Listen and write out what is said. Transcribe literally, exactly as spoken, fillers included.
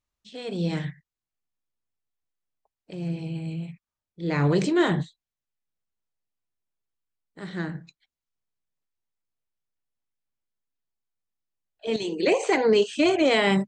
Nigeria. Eh, ¿la última? Ajá. El inglés en Nigeria.